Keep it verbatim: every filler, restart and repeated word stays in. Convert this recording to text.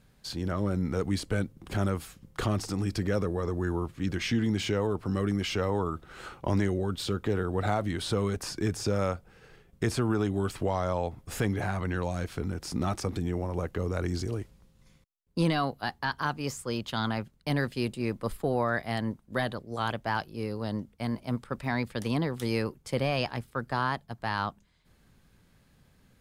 you know, and that we spent kind of constantly together, whether we were either shooting the show or promoting the show or on the awards circuit or what have you. So it's it's uh, it's a really worthwhile thing to have in your life, and it's not something you want to let go that easily. You know, obviously, John, I've interviewed you before and read a lot about you, and, and, and preparing for the interview today, I forgot about